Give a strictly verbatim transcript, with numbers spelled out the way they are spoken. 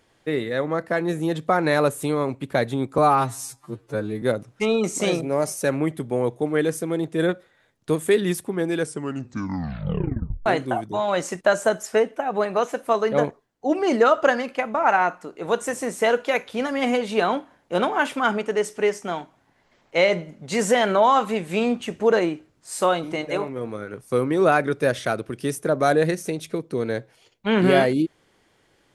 Sei, é uma carnezinha de panela, assim, um picadinho clássico, tá ligado? Sim, Mas, sim. nossa, é muito bom. Eu como ele a semana inteira. Tô feliz comendo ele a semana inteira. Sem Ué, tá dúvida. bom. E se tá satisfeito, tá bom. Igual você falou, É ainda. um... O melhor pra mim é que é barato. Eu vou te ser sincero que aqui na minha região, eu não acho marmita desse preço, não. É dezenove, vinte por aí. Só, Então, entendeu? meu mano, foi um milagre eu ter achado, porque esse trabalho é recente que eu tô, né? E Uhum. aí.